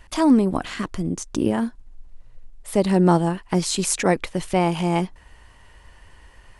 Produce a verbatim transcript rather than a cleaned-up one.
"Tell me what happened, dear," said her mother as she stroked the fair hair.